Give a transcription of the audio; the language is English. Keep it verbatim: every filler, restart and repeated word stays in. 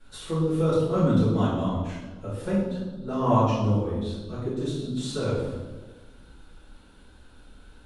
From the first moment of my march, a faint, large noise, like a distant surf,